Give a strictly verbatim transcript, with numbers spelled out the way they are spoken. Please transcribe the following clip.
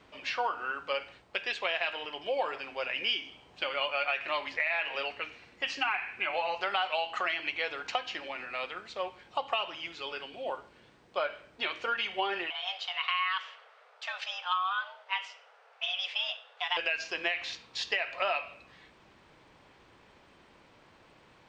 shorter, but but this way I have a little more than what I need. So I can always add a little, because it's not, you know, all, they're not all crammed together touching one another, so I'll probably use a little more. But, you know, thirty-one and an inch and a half, two feet long, that's eighty feet. But that's the next step up.